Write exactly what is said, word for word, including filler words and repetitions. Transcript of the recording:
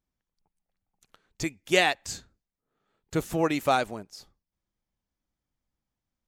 to get to forty-five wins.